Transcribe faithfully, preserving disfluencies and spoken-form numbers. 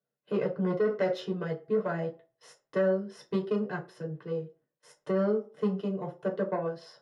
He admitted that she might be right, still speaking absently, still thinking of the divorce.